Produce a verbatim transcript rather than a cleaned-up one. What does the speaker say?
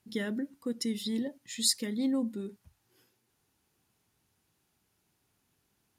navigable côté ville jusqu'à l'île aux Bœufs.